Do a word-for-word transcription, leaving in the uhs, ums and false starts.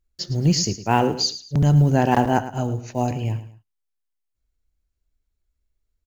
municipals una moderada eufòria.